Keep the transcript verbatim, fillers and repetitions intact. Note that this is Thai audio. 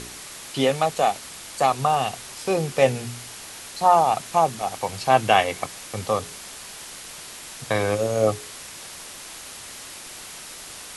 เพี้ยนมาจากจาม่าซึ่งเป็นผ้าผ้าบ่าของชาติใดครับคุณต้นเออ